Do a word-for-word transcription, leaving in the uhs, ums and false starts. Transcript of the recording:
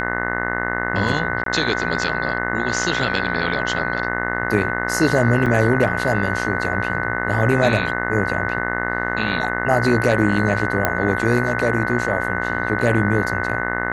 哦，这个怎么讲呢？如果四扇门里面有两扇门，对，四扇门里面有两扇门是有奖品的，然后另外两扇没有奖品。嗯，那这个概率应该是多少呢？我觉得应该概率都是二分之一，就概率没有增加。